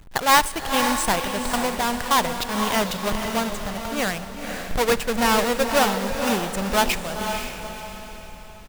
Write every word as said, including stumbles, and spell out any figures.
At last we came in sight of a tumbled-down cottage on the edge of what had once been a clearing, but which was now overgrown with weeds and brushwood.